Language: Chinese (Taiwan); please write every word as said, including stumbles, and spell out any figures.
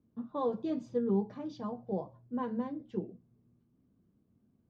然后电磁炉开小火慢慢煮。